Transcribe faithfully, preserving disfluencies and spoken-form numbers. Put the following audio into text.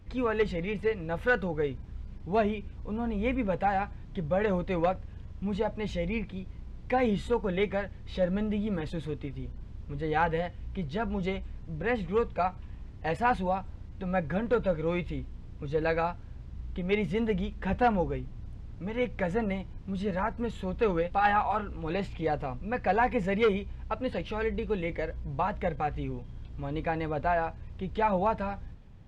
बाकी वाले शरीर से नफरत हो गई। वही उन्होंने ये भी बताया कि बड़े होते वक्त मुझे अपने शरीर की कई हिस्सों को लेकर शर्मिंदगी महसूस होती थी। मुझे याद है कि जब मुझे ब्रेस्ट ग्रोथ का एहसास हुआ तो मैं घंटों तक रोई थी। मुझे लगा कि मेरी ज़िंदगी ख़त्म हो गई। मेरे एक कज़न ने मुझे रात में सोते हुए पाया और मोलेस्ट किया था। मैं कला के ज़रिए ही अपनी सेक्सुअलिटी को लेकर बात कर पाती हूँ। मोनिका ने बताया कि क्या हुआ था